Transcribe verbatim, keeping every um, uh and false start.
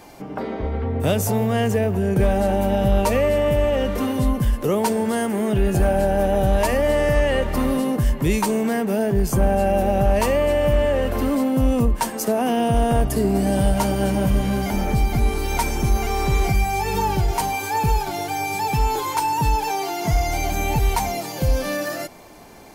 हंसूं मैं जब गाए तू, रोऊं मैं मुरझाए तू, भीगूं मैं बरसाए तू साथिया।